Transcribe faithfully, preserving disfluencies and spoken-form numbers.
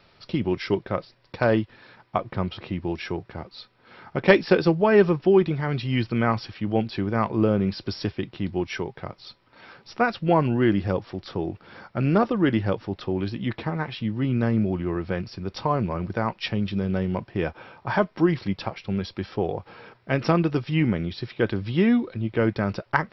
It's keyboard shortcuts, K, up comes the keyboard shortcuts. Okay, so it's a way of avoiding having to use the mouse if you want to without learning specific keyboard shortcuts. So that's one really helpful tool. Another really helpful tool is that you can actually rename all your events in the timeline without changing their name up here. I have briefly touched on this before, and it's under the View menu. So if you go to View and you go down to